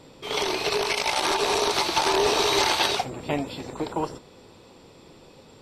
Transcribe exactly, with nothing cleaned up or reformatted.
And again, she's a quick horse.